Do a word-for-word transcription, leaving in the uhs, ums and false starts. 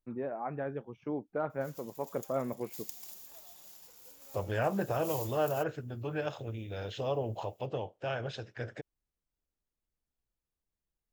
عندي عندي عايز يخشوه وبتاع فاهم، فبفكر فعلا اخشه. طب يا عم تعالى، والله انا عارف ان الدنيا اخر الشهر ومخبطه وبتاع، يا باشا تكاتك